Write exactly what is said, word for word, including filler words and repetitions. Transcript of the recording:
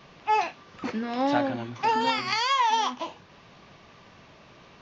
No. Sácala. No.